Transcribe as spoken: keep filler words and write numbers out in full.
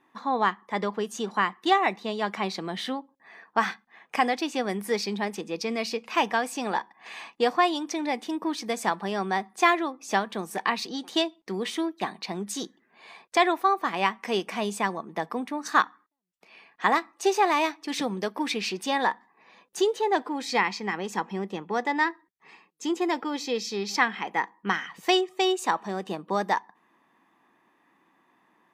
然后啊，他都会计划第二天要看什么书。哇，看到这些文字，神床姐姐真的是太高兴了。也欢迎正在听故事的小朋友们加入小种子二十一天读书养成记。加入方法呀，可以看一下我们的公众号。好了，接下来呀就是我们的故事时间了。今天的故事啊是哪位小朋友点播的呢？今天的故事是上海的马菲菲小朋友点播的。